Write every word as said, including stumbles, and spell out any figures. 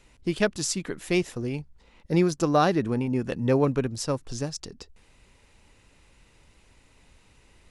He kept his secret faithfully, and he was delighted when he knew that no one but himself possessed it.